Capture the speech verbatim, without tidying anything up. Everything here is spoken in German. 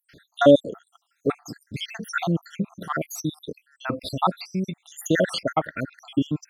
Und wir haben Party sehr stark angegeben